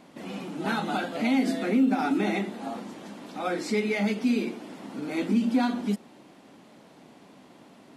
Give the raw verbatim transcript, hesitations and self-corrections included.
यहाँ पर खैज परिंदा मैं, और शेर यह है कि मैं भी क्या